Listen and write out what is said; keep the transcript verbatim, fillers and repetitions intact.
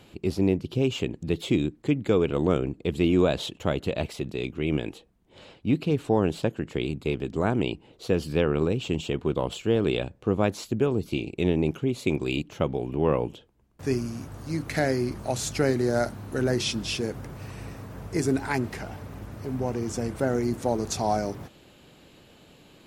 is an indication the two could go it alone if the U S tried to exit the agreement. U K Foreign Secretary David Lammy says their relationship with Australia provides stability in an increasingly troubled world. The U K-Australia relationship is an anchor in what is a very volatile